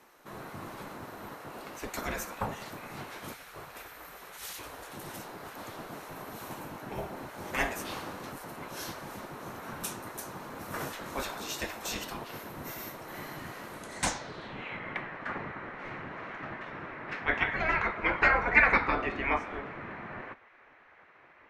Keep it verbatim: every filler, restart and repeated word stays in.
せっかくですからね。お、ないんですか？ほじほじしてほしい人。逆になんか全く書けなかったっていう人います？